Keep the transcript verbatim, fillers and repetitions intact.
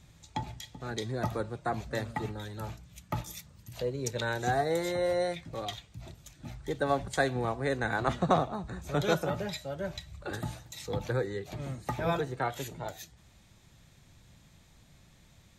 มาเดี๋ยวเหือดเปิดมาตำแตงกินหน่อยเนาะใส่ดีขนาดไหนก็ที่ตะวันใส่หมวกไม่เห็นหนาเนาะสดเด้อสดเด้อสดเด้อสดเด้ออีกแต่ว่าก็สิคักก็สิคัก